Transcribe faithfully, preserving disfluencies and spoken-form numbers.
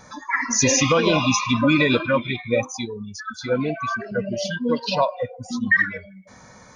Se si vogliono distribuire le proprie creazioni esclusivamente sul proprio sito, ciò è possibile.